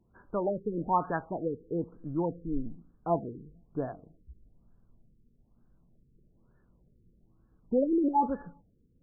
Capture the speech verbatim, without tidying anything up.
So let's say in Podcast Network, it's your team every day. So let me now just